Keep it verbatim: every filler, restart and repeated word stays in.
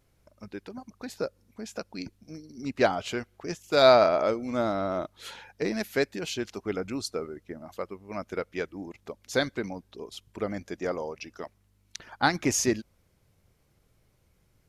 Ho detto, no, ma questa, questa qui mi piace, questa è una... E in effetti ho scelto quella giusta perché mi ha fatto proprio una terapia d'urto, sempre molto puramente dialogica. Anche se